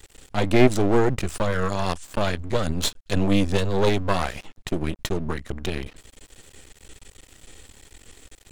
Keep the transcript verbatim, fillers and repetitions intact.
I gave the word to fire off five guns, and we then lay by to wait till break of day.